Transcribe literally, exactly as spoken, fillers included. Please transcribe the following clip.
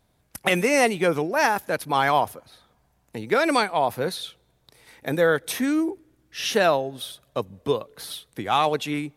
And then you go to the left, that's my office. And you go into my office, and there are two shelves of books, theology,